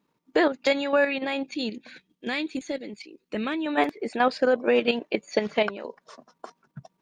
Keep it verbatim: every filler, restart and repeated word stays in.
Built January nineteenth, nineteen seventy, the monument is now celebrating its centennial.